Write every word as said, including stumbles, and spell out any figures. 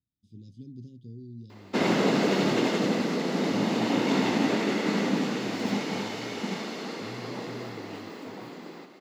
في الافلام بتاعته هو يعني